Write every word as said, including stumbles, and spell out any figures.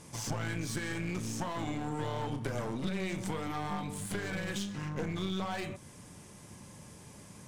Friends in the front row, they'll leave when I'm finished in the light.